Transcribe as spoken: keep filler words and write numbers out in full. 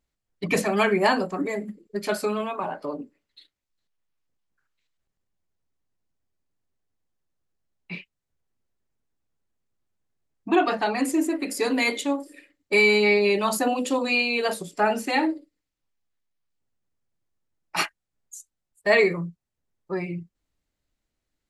Y que se van olvidando también, de echarse uno una maratón. Bueno, pues también ciencia ficción, de hecho, eh, no hace mucho vi La Sustancia. ¿Serio? Uy.